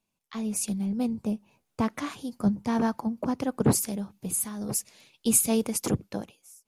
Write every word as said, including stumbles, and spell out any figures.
Adicionalmente, Takagi contaba con cuatro cruceros pesados y seis destructores.